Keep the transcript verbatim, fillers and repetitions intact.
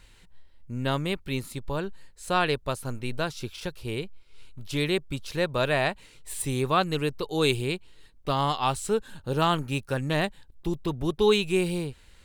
नमें प्रिंसिपल साढ़े पसंदीदा शिक्षक हे जेह्ड़े पिछले ब'रै सेवानिवृत्त होए हे तां अस र्‌हानगी कन्नै तुत्त-बुत्त होई गे हे।